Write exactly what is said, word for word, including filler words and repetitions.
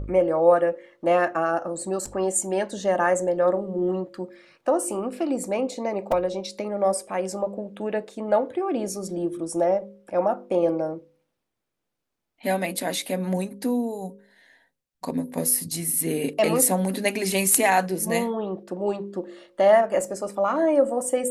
melhora, né? A, os meus conhecimentos gerais melhoram muito. Então, assim, infelizmente, né, Nicole, a gente tem no nosso país uma cultura que não prioriza os livros, né? É uma pena. Realmente, eu acho que é muito, como eu posso dizer, É eles muito, são muito negligenciados, né? muito, muito. Até as pessoas falam, ah, eu vou ser